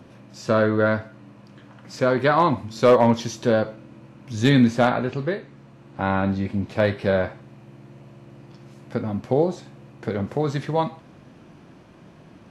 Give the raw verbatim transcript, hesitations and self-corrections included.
So uh, see how we get on. So I'll just uh, zoom this out a little bit, and you can take uh, put it on pause, put it on pause if you want.